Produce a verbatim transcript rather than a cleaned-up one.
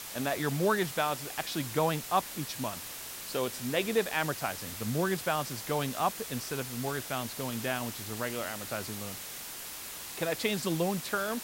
and that your mortgage balance is actually going up each month. So it's negative amortizing. The mortgage balance is going up instead of the mortgage balance going down, which is a regular amortizing loan. Can I change the loan term?